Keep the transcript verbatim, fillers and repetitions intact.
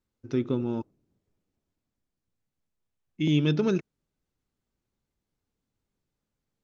Estoy como... Y me tomo el